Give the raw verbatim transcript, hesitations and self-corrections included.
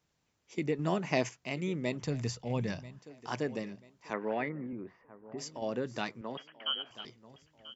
He did not have any mental disorder other than heroin use disorder diagnosed.